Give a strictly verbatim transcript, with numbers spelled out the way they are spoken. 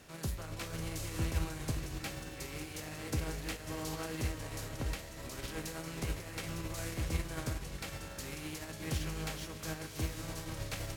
Живем, никаем воедино, ты и я пишем нашу картину.